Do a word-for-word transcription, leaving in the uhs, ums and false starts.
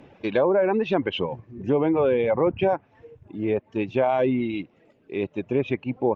La obra grande ya empezó. Yo vengo de Rocha y este, ya hay este, tres equipos